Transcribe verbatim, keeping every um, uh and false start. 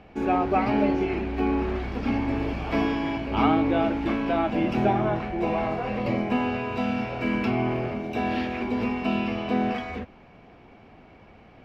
agar kita bisa kuat.